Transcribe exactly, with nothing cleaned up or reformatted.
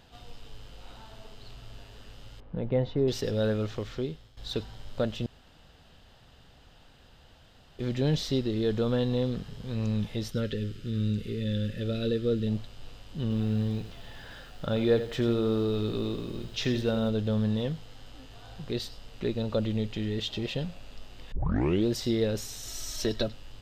You can see it's available for free, so continue. If you don't see that your domain name um, is not uh, um, uh, available, then um, uh, you have to choose another domain name. Okay, click on continue to registration. You'll see a setup